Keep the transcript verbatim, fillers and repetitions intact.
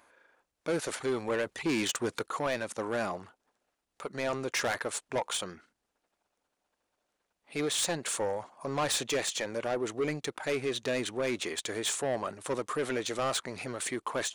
both of whom were appeased with the coin of the realm, put me on the track of Bloxham. He was sent for on my suggestion that I was willing to pay his day's wages to his foreman for the privilege of asking him a few questions